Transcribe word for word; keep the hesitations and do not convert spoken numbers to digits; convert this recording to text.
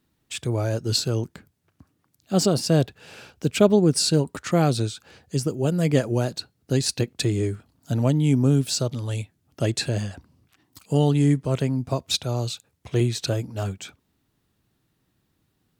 away at the silk. As I said, the trouble with silk trousers is that when they get wet, they stick to you, and when you move suddenly, they tear. All you budding pop stars, please take note.